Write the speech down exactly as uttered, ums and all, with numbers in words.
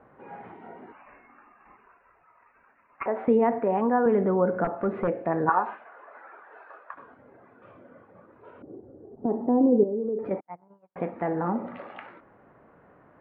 கடைசியாக தேங்காய் விழுது ஒரு கப்பு சேர்த்துடலாம். பட்டாணி வேக வச்ச தண்ணியை சேர்த்துடலாம்.